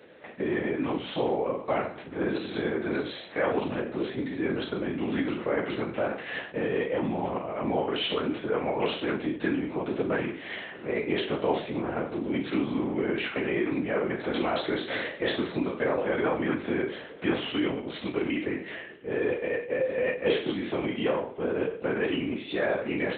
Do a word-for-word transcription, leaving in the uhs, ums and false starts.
eh, não só a parte das, das telas, não é, por assim dizer, mas também do livro que vai apresentar. Eh, é uma, uma obra excelente, é uma obra excelente, e tendo em conta também eh, este aproximado do intruso eh, chocaneiro, nomeadamente das máscaras, esta segunda tela é realmente, penso eu, se me permitem, eh, a, a, a exposição ideal para, para iniciar e nesta